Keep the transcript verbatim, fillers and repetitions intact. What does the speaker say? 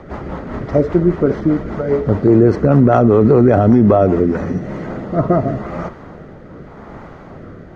It has to be perceived by. तो तिलस्कंद बाद होते होते हम ही बाद हो जाएंगे.